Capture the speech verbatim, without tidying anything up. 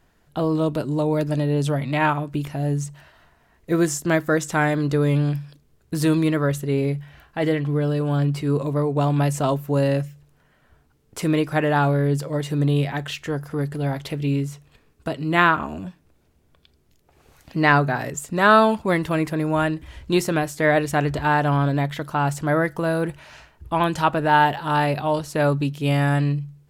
a little bit lower than it is right now because it was my first time doing Zoom University. I didn't really want to overwhelm myself with too many credit hours or too many extracurricular activities. But now, now guys, now we're in twenty twenty-one, new semester, I decided to add on an extra class to my workload. On top of that, I also began